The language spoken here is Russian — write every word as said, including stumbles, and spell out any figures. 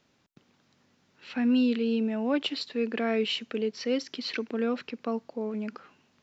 фамилия имя отчество играющий полицейский с рублевки полковник